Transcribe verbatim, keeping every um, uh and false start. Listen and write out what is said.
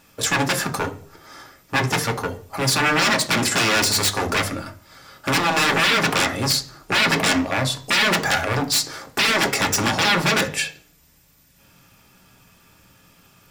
It's really difficult, really difficult. I mean, so my man spent three years as a school governor, and then I know all the grannies, all the grandmas, all the parents, all the kids in the whole village.